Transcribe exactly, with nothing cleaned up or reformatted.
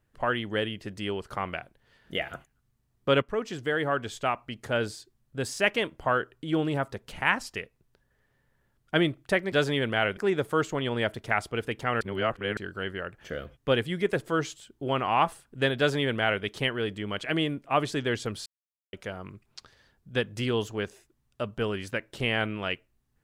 party ready to deal with combat. Yeah. But approach is very hard to stop because the second part, you only have to cast it. I mean, technically, it doesn't even matter. Technically, the first one you only have to cast, but if they counter, you know, we operate to your graveyard. True. But if you get the first one off, then it doesn't even matter. They can't really do much. I mean, obviously, there's some like um that deals with abilities that can like